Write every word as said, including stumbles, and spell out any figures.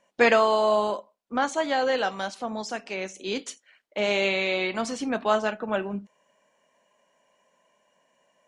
Pero más allá de la más famosa que es It, eh, no sé si me puedas dar como algún